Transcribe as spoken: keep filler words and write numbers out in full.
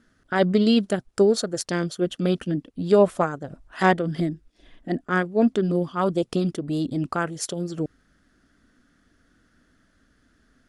I believe that those are the stamps which Maitland, your father, had on him, and I want to know how they came to be in Carrie Stone's room.